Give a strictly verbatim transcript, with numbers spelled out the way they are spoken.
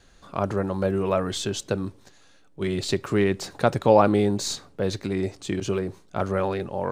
adrenomedullary system. We secrete catecholamines, basically it's usually adrenaline or